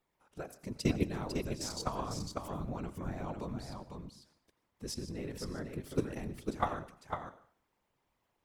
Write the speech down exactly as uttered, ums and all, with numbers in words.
Let's continue now with a song from one of my albums. This is Native American Flute and Guitar.